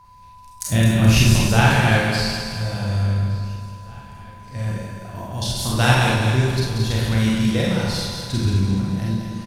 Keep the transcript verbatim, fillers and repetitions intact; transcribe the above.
En als je van daaruit, uh, uh, als het van daaruit lukt om zeg maar je dilemma's te benoemen en